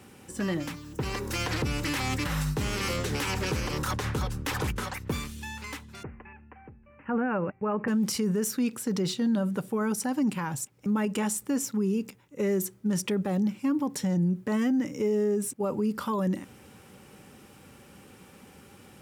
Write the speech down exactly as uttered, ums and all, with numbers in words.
listening. Hello, welcome to this week's edition of the four oh seven Cast. My guest this week is Mister Ben Hambleton. Ben is what we call an